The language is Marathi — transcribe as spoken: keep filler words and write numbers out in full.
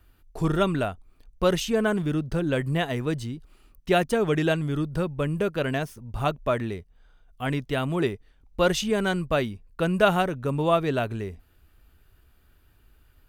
खुर्रमला पर्शियनांविरुद्ध लढण्याऐवजी त्याच्या वडिलांविरुद्ध बंड करण्यास भाग पाडले आणि त्यामुळे पर्शियनांपायी कंदाहार गमवावे लागले.